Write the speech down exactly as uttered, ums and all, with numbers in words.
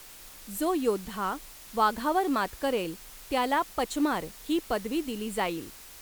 जो योद्धा वाघावर मात करेल त्याला पचमार ही पदवी दिली जाईल.